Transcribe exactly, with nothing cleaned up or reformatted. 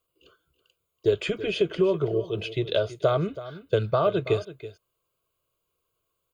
Der typische Chlorgeruch entsteht erst dann, wenn Badegäste